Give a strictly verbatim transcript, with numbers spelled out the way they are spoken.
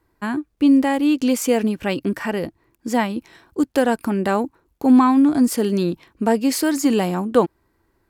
पिन्डारी ग्लेशियारनिफ्राय ओंखारो, जाय उत्तराखन्डआव कुमाऊन ओनसोलनि बागेश्वर जिल्लायाव दं।